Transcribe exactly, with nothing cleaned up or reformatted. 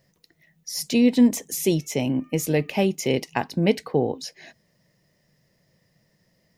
Student seating is located at mid-court.